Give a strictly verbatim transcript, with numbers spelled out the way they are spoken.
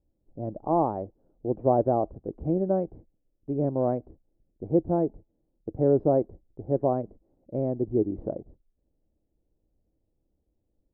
and I will drive out the Canaanite, the Amorite, the Hittite, the Perizzite, the Hivite, and the Jebusite.